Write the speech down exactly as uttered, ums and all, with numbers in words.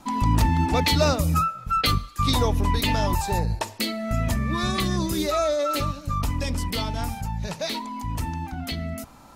Much love, Kino from Big Mountain. Woo, yeah. Thanks, brother.